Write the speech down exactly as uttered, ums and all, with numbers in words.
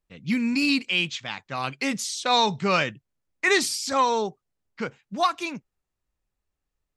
You need H V A C, dog. It's so good. It is so good. Walking